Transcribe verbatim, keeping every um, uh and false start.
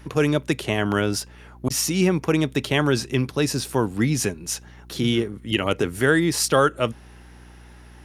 putting up the cameras. We see him putting up the cameras in places for reasons. He, you know, at the very start of